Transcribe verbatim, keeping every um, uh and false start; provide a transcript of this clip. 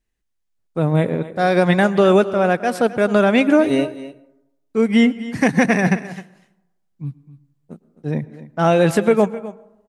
Pues me- estaba caminando de vuelta para la casa esperando la micro y Tuki. Sí. No, él siempre, com-